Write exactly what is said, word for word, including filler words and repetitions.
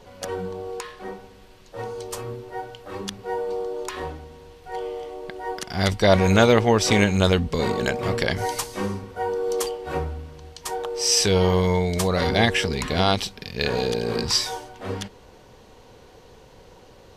I've got another horse unit, another bow unit. Okay. So what I've actually got is